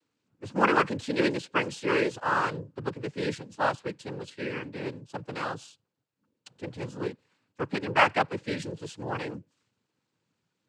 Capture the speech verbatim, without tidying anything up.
This morning we're continuing the spring series on the book of Ephesians. Last week Tim was here and doing something else. Tim Tinsley. We're picking back up Ephesians this morning.